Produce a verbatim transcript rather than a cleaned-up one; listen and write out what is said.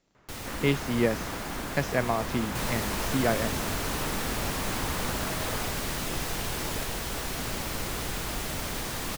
A C S, S M R T, and C I S.